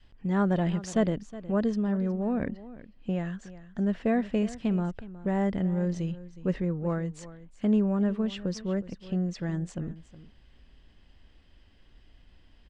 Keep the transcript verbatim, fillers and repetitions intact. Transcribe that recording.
"Now that I have said it, what is my reward?" he asked, and the fair face came up, red and rosy, with rewards, any one of which was worth a king's ransom.